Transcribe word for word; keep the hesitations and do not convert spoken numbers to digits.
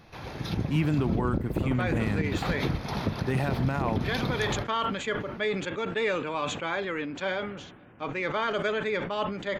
even the work of human hands. Of these things. They have mouths. Gentlemen, it's a partnership that means a good deal to Australia in terms of the availability of modern technology.